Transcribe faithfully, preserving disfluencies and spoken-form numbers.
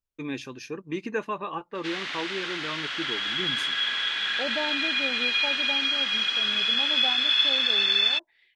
Uyumaya çalışıyorum. bir iki defa fa hatta rüyanın kaldığı yerden devam ettiği de oldu, biliyor musun? O bende de oluyor. Sadece bende olduğunu sanıyordum ama bende şöyle oluyor.